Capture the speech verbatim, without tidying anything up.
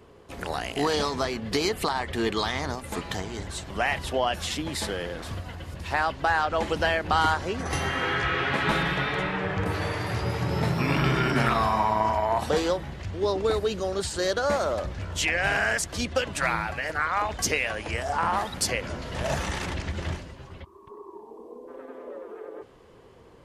Land. Well, they did fly her to Atlanta for tests. That's what she says. How about over there by here? No. Bill, well, where are we going to set up? Just keep it driving. I'll tell you. I'll tell you.